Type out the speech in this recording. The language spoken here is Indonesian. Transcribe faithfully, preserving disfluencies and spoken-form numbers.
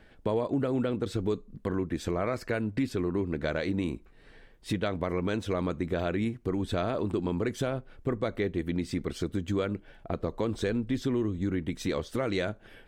bahwa undang-undang tersebut perlu diselaraskan di seluruh negara ini. Sidang parlemen selama tiga hari berusaha untuk memeriksa berbagai definisi persetujuan atau konsen di seluruh yurisdiksi Australia